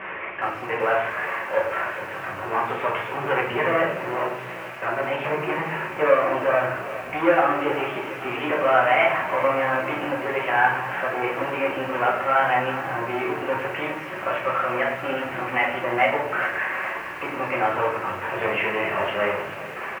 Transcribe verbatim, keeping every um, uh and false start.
Ganzen Bedarf ab. Wenn du sagst, unsere Biere, dann dann welche Biere? Ja, unser Bier an sich die Liederbrauerei, aber wir bieten natürlich auch für die umliegenden Privatbrauereien wie Uttendorfer Pilz, Ausspracher Merzen und Kneipe den Maibock, bieten wir genauso an. Also eine schöne Auswahl.